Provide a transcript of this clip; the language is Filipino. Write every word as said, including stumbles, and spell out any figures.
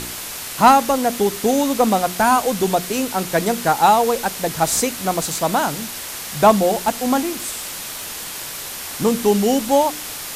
Habang natutulog ang mga tao, dumating ang kanyang kaaway at naghasik na masasamang damo at umalis. Nung tumubo